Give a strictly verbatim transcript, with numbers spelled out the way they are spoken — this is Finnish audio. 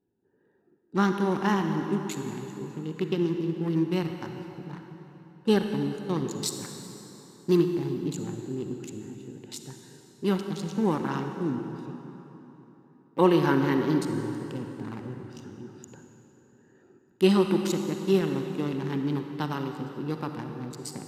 Vaan tuo äänen yksinäisyys oli pikemminkin kuin vertailikuva, kertomus toisesta, nimittäin isoäitini yksinäisyydestä, josta se suoraan kumpusi. Olihan hän ensimmäistä kertaa erossa minusta. Kehotukset ja kiellot, joilla hän minut tavallisesti jokapäiväisissä